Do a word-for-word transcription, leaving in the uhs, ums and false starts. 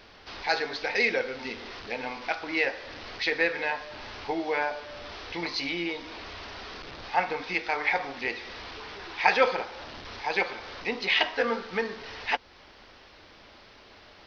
حاجة مستحيلة فهمتني، لأنهم أقوياء. شبابنا هو تونسيين عندهم ثقة ويحبوا بلادهم. حاجة أخرى حاجة أخرى أنت حتى من من